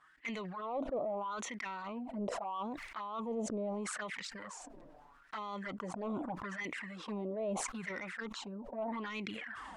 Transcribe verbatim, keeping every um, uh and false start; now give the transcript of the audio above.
and the world will allow to die and fall all that is merely selfishness, all that does not represent for the human race either a virtue or an idea.